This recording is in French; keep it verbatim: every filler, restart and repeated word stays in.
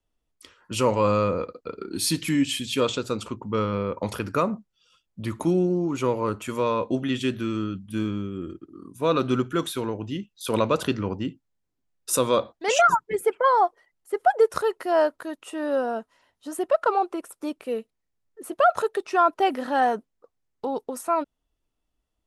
Genre, euh, euh, si tu, si tu achètes un truc bah, entrée de gamme, du coup, genre, tu vas obliger de, de, voilà, de le plug sur l'ordi, sur la batterie de l'ordi. Ça va. Mais non, mais c'est pas, c'est pas des trucs euh, que tu, euh, je sais pas comment t'expliquer. C'est pas un truc que tu intègres euh, au, au sein.